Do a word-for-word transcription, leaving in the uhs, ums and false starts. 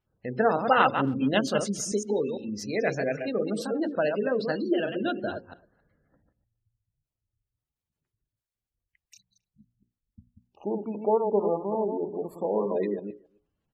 Entraba, pa, un pinazo así seco y si eras al arquero no sabías para qué lado salía la pelota. Por favor,